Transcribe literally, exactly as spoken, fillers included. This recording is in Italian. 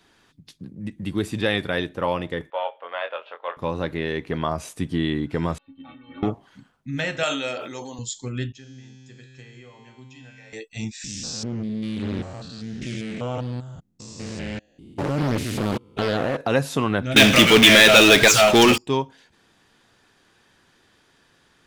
Di, di questi generi tra elettronica, hip hop, metal, c'è qualcosa che, che mastichi, che mastichi di più? Allora, metal lo conosco leggermente perché io ho mia cugina che è in Eh, Adesso non è non più è un tipo proprio di metal metal, che esatto. ascolto,